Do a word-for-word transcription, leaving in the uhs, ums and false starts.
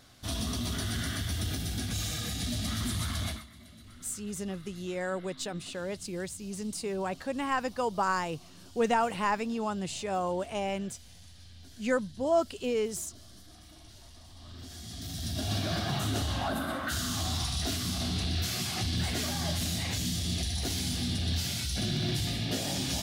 season of the year, which I'm sure it's your season too. I couldn't have it go by without having you on the show. And your book is